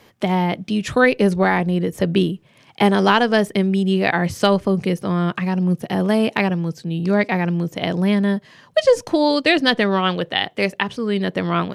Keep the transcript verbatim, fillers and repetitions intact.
that Detroit is where I needed to be. And a lot of us in media are so focused on, I got to move to L A, I got to move to New York, I got to move to Atlanta, which is cool. There's nothing wrong with that. There's absolutely nothing wrong with